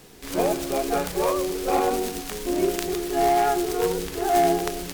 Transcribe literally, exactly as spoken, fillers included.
Gott om att